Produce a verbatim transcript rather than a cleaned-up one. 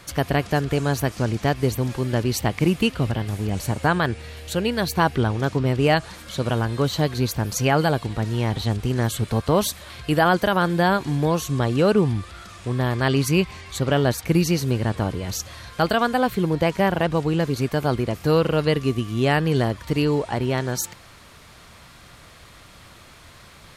que tracten temes d'actualitat des d'un punt de vista crític obren avui el certamen. Són Inestable, una comèdia sobre l'angoixa existencial de la companyia argentina Sutotos, i de l'altra banda, Mos Maiorum, una anàlisi sobre les crisis migratòries. D'altra banda, la Filmoteca rep avui la visita del director Robert Guédiguian i l'actriu Ariana